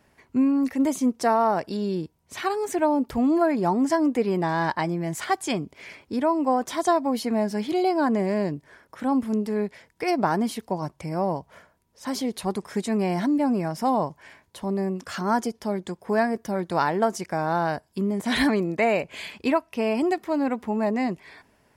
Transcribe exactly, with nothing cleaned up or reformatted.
음, 근데 진짜 이 사랑스러운 동물 영상들이나 아니면 사진 이런 거 찾아보시면서 힐링하는 그런 분들 꽤 많으실 것 같아요. 사실 저도 그 중에 한 명이어서 저는 강아지 털도 고양이 털도 알러지가 있는 사람인데 이렇게 핸드폰으로 보면은